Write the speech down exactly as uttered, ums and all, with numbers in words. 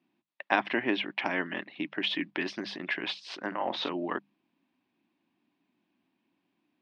After his retirement, he pursued business interests and also worked